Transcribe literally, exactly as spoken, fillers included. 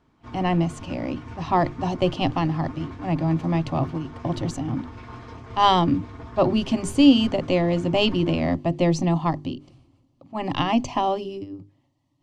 and I miscarry. The heart, the, they can't find the heartbeat when I go in for my twelve-week ultrasound. Um, but we can see that there is a baby there, but there's no heartbeat. When I tell you